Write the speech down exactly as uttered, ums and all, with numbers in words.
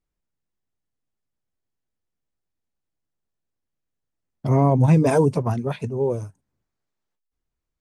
اه، مهم قوي طبعا الواحد هو.